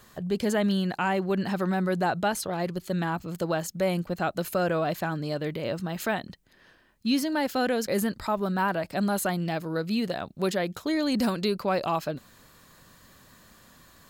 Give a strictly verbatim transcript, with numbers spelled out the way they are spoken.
Because, I mean, I wouldn't have remembered that bus ride with the map of the West Bank without the photo I found the other day of my friend. Using my photos isn't problematic unless I never review them, which I clearly don't do quite often.